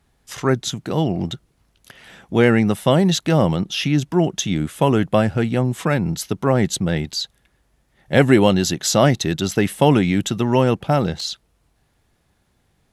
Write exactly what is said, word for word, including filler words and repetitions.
threads of gold. Wearing the finest garments, she is brought to you, followed by her young friends, the bridesmaids. Everyone is excited as they follow you to the royal palace.